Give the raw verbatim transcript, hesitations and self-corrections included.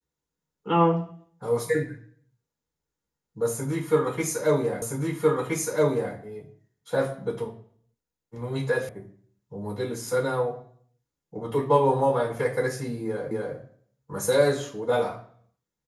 اه. او سنه. بس دي في الرخيص قوي يعني بس دي في الرخيص قوي يعني مش عارف ب ثمانمائة ألف كده، وموديل السنة و... وبتقول بابا وماما، يعني فيها كراسي مساج ودلع.